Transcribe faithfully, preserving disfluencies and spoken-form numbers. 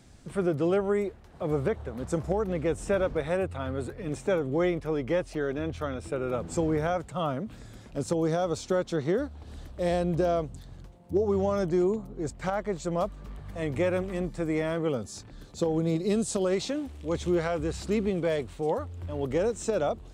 For the delivery of a victim, it's important to get set up ahead of time as, instead of waiting till he gets here and then trying to set it up. So we have time, and so we have a stretcher here, and um, what we want to do is package them up and get them into the ambulance. So we need insulation, which we have this sleeping bag for, and we'll get it set up.